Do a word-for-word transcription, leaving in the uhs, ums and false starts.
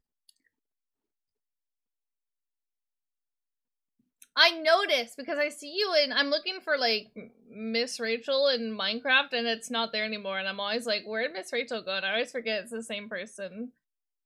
I noticed because I see you and I'm looking for like Miss Rachel in Minecraft and it's not there anymore and I'm always like, where'd Miss Rachel go? And I always forget it's the same person.